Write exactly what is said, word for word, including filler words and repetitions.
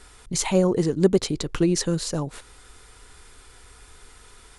Miss Hale is at liberty to please herself.